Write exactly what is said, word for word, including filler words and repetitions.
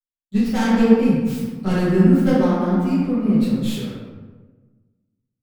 Lütfen bekleyin. Aradığınızla bağlantıyı kurmaya çalışıyorum.